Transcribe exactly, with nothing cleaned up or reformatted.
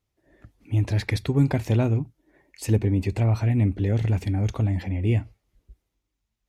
Mientras que estuvo encarcelado, se le permitió trabajar en empleos relacionados con la ingeniería.